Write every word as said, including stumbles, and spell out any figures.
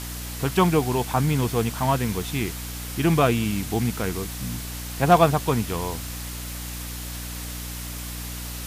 결정적으로 반미 노선이 강화된 것이 이른바 이 뭡니까 이거 대사관 사건이죠.